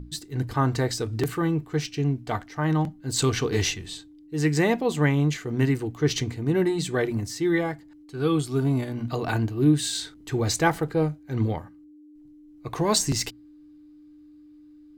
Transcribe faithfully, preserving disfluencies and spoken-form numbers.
in the context of differing Christian doctrinal and social issues. His examples range from medieval Christian communities writing in Syriac to those living in Al-Andalus, to West Africa, and more. Across these